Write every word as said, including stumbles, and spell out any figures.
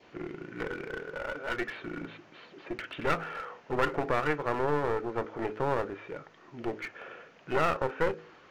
euh, avec ce, cet outil-là, on va le comparer vraiment euh, dans un premier temps à un V C A. Donc là, en fait,